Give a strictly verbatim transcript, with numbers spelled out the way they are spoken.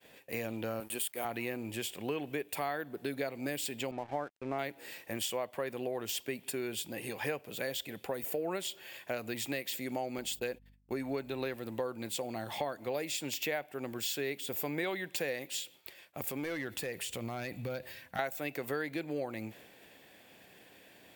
and uh, just got in just a little bit tired, but do got a message on my heart tonight. And so I pray the Lord will speak to us and that He'll help us. I ask you to pray for us uh, these next few moments, that we would deliver the burden that's on our heart. Galatians chapter number six, a familiar text, a familiar text tonight, but I think a very good warning.